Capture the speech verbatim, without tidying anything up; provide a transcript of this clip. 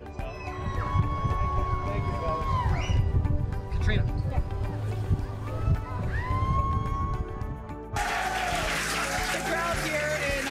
Thank you, fellas. Katrina. The crowd here in